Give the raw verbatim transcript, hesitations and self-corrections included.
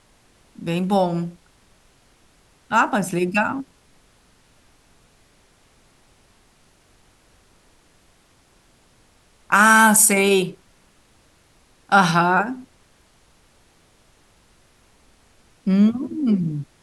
Bem bom. Ah, mas legal. Ah, sei. Aham. Hum.